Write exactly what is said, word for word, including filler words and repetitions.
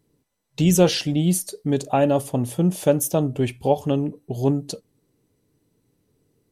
Dieser schließt mit einer von fünf Fenstern durchbrochenen Rundrechte.